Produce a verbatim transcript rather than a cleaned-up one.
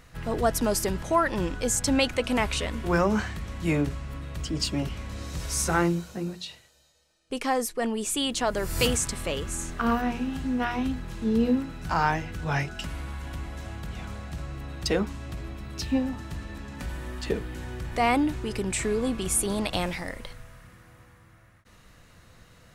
But what's most important is to make the connection. Will you teach me sign language? Because when we see each other face to face, I like you. I like you. Two? Two. Two. Then we can truly be seen and heard.